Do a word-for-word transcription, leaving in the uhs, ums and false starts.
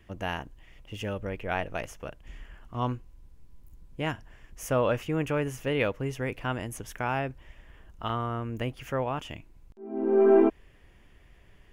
with that to jailbreak your iDevice. But um yeah, so if you enjoyed this video, please rate, comment, and subscribe. Um thank you for watching.